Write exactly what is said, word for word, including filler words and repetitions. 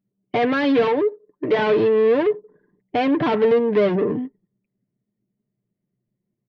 Emma Yong, Liao Yingyu, and Pavlin Veru.